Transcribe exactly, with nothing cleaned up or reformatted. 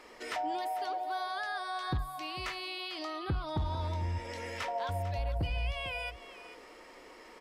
No es tan fácil, no. Has perdido.